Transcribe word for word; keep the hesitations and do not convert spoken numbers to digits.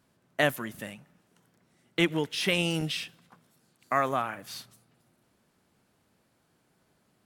everything. It will change our lives.